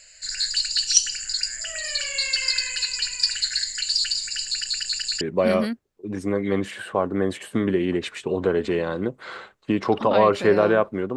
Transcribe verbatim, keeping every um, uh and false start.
Hı Bayağı hı. dizime menüsküs vardı. Menüsküsüm bile iyileşmişti o derece yani. Ki çok da ağır Harika şeyler ya. yapmıyordum.